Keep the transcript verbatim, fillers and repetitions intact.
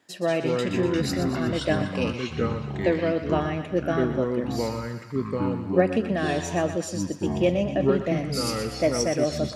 riding to Jerusalem on a donkey, the road lined with onlookers. Recognize how this is the beginning of events that set off a